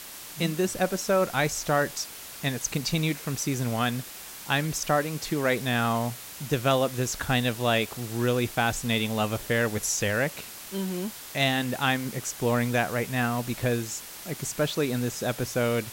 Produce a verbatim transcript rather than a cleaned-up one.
In this episode, I start, and it's continued from season one, I'm starting to right now develop this kind of like really fascinating love affair with Sarek. Mm-hmm. And I'm exploring that right now because, like, especially in this episode,